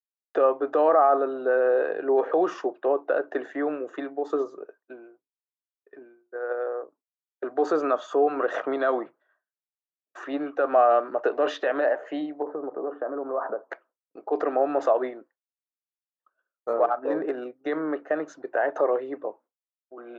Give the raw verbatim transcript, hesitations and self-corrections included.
ت بتدوّر على ال الوحوش وبتقعد تقتّل فيهم وفي الbosses ال ال الbosses نَفْسهم رخمين أوي. في أنت ما ما تقدرش تعمل في bosses ما تقدرش تعملهم لوحدك من كتر ما هم صعبين. فاهمك وعاملين آه. الgame mechanics بتاعتها رهيبة وال